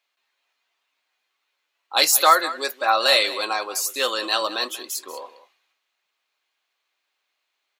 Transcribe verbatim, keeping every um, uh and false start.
I started with ballet when I was still in elementary school.